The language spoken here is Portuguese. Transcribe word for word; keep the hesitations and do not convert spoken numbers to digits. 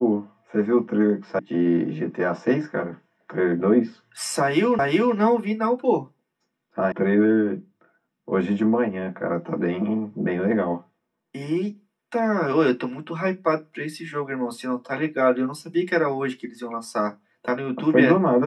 Pô, você viu o trailer que saiu de G T A seis, cara? Trailer dois? Saiu? Saiu? Não vi não, pô. Saiu trailer hoje de manhã, cara. Tá bem, bem legal. Eita, ô, eu tô muito hypado pra esse jogo, irmão. Você não tá ligado? Eu não sabia que era hoje que eles iam lançar. Tá no YouTube, Foi é? do nada.